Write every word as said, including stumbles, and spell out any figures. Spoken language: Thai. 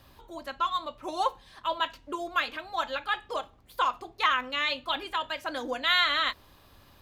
กูจะต้องเอามาพิสูจน์เอามาดูใหม่ทั้งหมดแล้วก็ตรวจสอบทุกอย่างไงก่อนที่จะเอาไปเสนอหัวหน้า